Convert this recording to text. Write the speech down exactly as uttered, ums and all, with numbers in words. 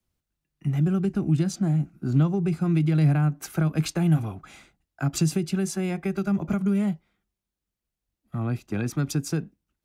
Nebylo by to úžasné? Znovu bychom viděli hrát Frau Ecksteinovou a přesvědčili se, jaké to tam opravdu je. Ale chtěli jsme přece...